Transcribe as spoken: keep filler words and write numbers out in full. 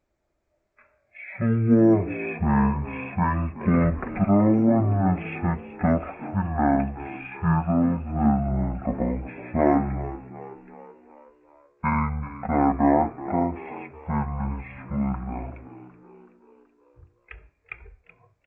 Su base se encontraba en el sector financiero del Rosal, en Caracas, Venezuela.